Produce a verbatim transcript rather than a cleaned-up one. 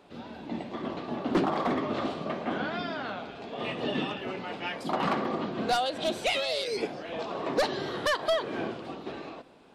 That was just straight.